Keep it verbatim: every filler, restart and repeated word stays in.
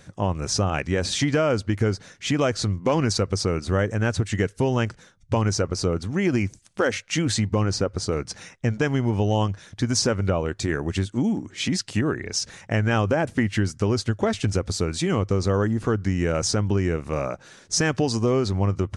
on the side. Yes, she does, because she likes some bonus episodes, right? And that's what you get, full-length bonus episodes, really fresh, juicy bonus episodes. And then we move along to the seven dollar tier, which is, ooh, she's curious. And now that features the listener questions episodes. You know what those are, right? You've heard the uh, assembly of uh, samples of those, and one of the